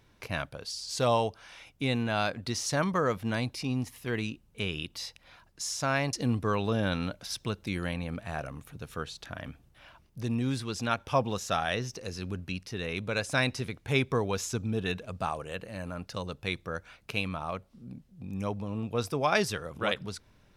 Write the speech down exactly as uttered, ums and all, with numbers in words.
campus. So in uh, December of nineteen thirty-eight, science in Berlin split the uranium atom for the first time. The news was not publicized, as it would be today, but a scientific paper was submitted about it, and until the paper came out, no one was the wiser of right. what was